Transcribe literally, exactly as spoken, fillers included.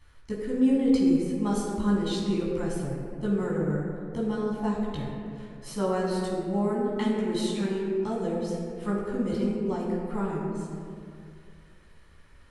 The communities must punish the oppressor, the murderer, the malefactor, so as to warn and restrain others from committing like crimes.